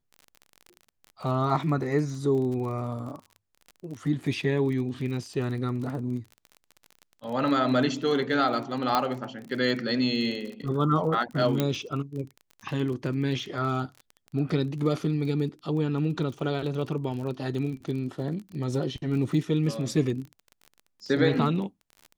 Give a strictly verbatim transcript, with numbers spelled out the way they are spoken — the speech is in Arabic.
آه احمد عز و... آه، وفي الفيشاوي وفي ناس يعني جامده حلوين. هو انا ما- ماليش تقل كده على الافلام العربي، فعشان كده إيه تلاقيني طب انا مش أقول- معاك طب قوي. ماشي انا أقول لك. حلو، طب ماشي. آه ممكن اديك بقى فيلم جامد قوي، انا ممكن اتفرج عليه ثلاث اربع مرات عادي، ممكن فاهم ما زهقش منه. في فيلم اسمه اه، سيفن، سمعت سبعة. عنه؟